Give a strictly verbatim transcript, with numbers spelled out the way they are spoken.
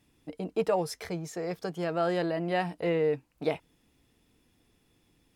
en etårskrise, efter de har været i Alanya. Øh, ja.